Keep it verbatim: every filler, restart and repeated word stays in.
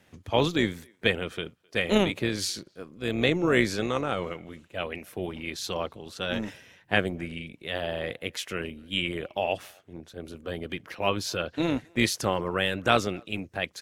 positive benefit, Dan, mm. because the memories, and I know we go in four-year cycles, so mm. having the uh, extra year off in terms of being a bit closer mm. this time around doesn't impact